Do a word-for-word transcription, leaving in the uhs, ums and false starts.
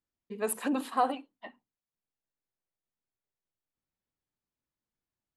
Quando fala em